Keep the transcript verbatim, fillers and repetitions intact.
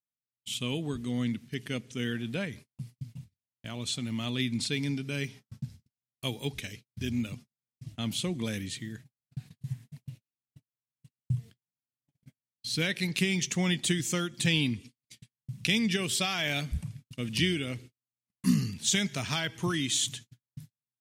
So we're going to pick up there today. Allison, am I leading singing today? Oh, okay. Didn't know. I'm so glad he's here. Second Kings twenty-two thirteen. King Josiah of Judah sent the high priest